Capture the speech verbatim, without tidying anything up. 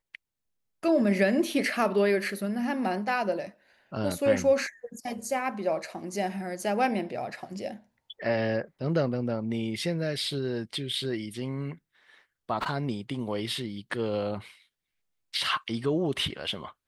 跟我们人体差不多一个尺寸，那还蛮大的嘞。那嗯，对，所以说是在家比较常见，还是在外面比较常见？呃，等等等等，你现在是就是已经把它拟定为是一个差一个物体了，是吗？